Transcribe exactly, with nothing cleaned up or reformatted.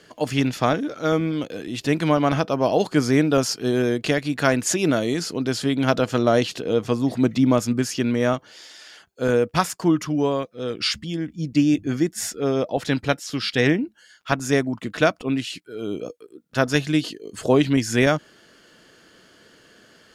Auf jeden Fall. Ähm, ich denke mal, man hat aber auch gesehen, dass äh, Kerki kein Zehner ist und deswegen hat er vielleicht äh, versucht, mit Dimas ein bisschen mehr äh, Passkultur, äh, Spielidee, Witz äh, auf den Platz zu stellen. Hat sehr gut geklappt und ich äh, tatsächlich freue ich mich sehr,